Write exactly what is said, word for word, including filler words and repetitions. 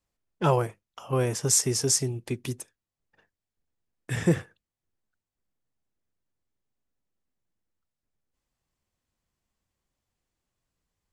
Ah ouais, ah ouais, ça c'est ça c'est une pépite.